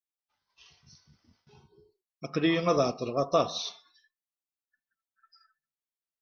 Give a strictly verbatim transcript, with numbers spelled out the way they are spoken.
Aql-iyi ad ɛeṭṭleɣ aṭas.